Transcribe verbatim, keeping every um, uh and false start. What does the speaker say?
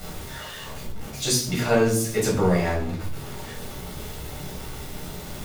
just because it's a brand.